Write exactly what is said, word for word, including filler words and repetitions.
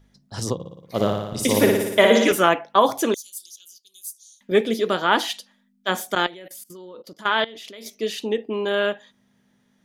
Also, oder nicht so. Ich finde es ehrlich gesagt auch ziemlich hässlich. Also ich bin jetzt wirklich überrascht, dass da jetzt so total schlecht geschnittene